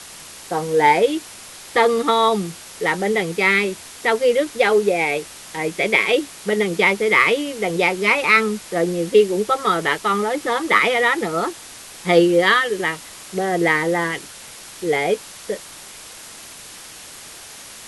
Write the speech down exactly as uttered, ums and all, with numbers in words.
Còn lễ tân hôn là bên đàn trai sau khi rước dâu về sẽ đãi, bên đàn trai sẽ đãi đàn gia gái ăn, rồi nhiều khi cũng có mời bà con lối xóm đãi ở đó nữa. Thì đó là là là, là lễ